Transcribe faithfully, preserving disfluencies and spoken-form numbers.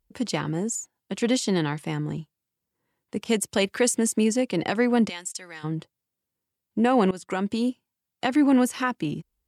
pajamas, a tradition in our family. The kids played Christmas music and everyone danced around. No one was grumpy. Everyone was happy,